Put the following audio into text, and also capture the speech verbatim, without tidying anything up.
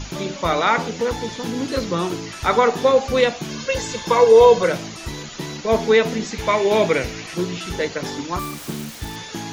de falar que foi a produção de muitas mãos. Agora, qual foi a principal obra? Qual foi a principal obra do Distrito Itacima?